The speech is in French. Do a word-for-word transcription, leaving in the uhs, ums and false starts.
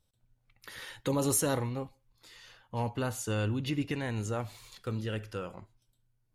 Tommaso Cerno remplace Luigi Vicinanza comme directeur.